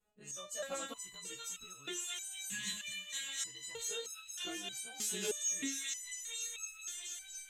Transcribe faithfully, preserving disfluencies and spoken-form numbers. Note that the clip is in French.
Les anti-inflammatoires, c'est comme des antiterroristes. C'est des personnes, comme ils sont, c'est le tuer.